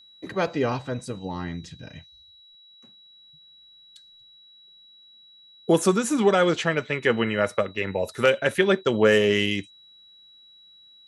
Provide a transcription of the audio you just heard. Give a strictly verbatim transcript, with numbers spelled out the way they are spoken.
Think about the offensive line today. Well, so this is what I was trying to think of when you asked about game balls, because I, I feel like the way